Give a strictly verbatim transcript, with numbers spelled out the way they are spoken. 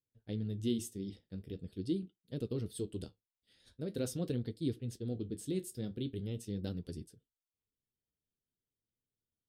а именно действий конкретных людей, это тоже все туда. Давайте рассмотрим, какие, в принципе, могут быть следствия при принятии данной позиции.